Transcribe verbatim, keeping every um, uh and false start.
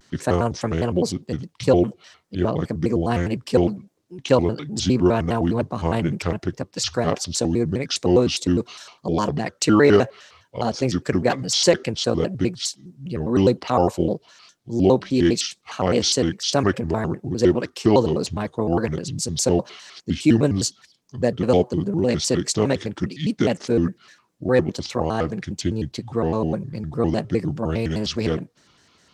we found from animals that killed, you know, like a big lion had killed killed a zebra, and now we went behind and kind of picked up the scraps, and so we had been exposed to a lot of bacteria, uh, things that could have gotten us sick, and so that big, you know, really powerful, low pH, high acidic stomach environment was able to kill those microorganisms, and so the humans that developed the really acidic stomach and could eat that food were able to thrive and continue to grow and, and grow that bigger brain as we had